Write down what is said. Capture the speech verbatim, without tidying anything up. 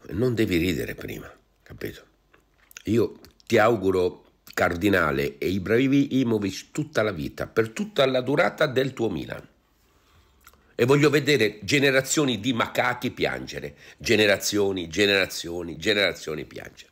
Non devi ridere prima, capito? Io ti auguro, Cardinale e Ibrahimovic, tutta la vita, per tutta la durata del tuo Milan. E voglio vedere generazioni di macachi piangere, generazioni, generazioni, generazioni piangere.